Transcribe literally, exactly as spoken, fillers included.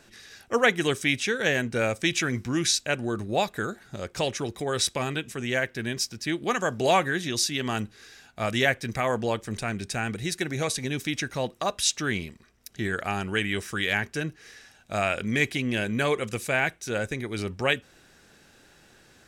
A regular feature, and uh, featuring Bruce Edward Walker, a cultural correspondent for the Acton Institute. One of our bloggers, you'll see him on uh, the Acton Power blog from time to time, but he's going to be hosting a new feature called Upstream here on Radio Free Acton, uh, making a note of the fact, uh, I think it was a bright